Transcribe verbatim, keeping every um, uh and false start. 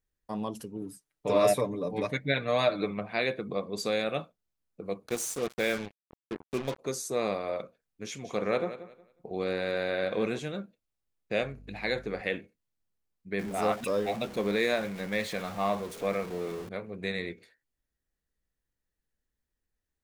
عمال تبوظ، تبقى هو أسوأ من اللي هو قبلها. الفكرة إن هو لما الحاجة تبقى قصيرة، تبقى القصة فاهم، طول ما القصة مش مكررة و اوريجينال، فاهم، الحاجة بتبقى حلوة. بيبقى بالظبط، عندك أيوه. عندك قابلية إن ماشي أنا هقعد أتفرج و- فاهم، والدنيا دي.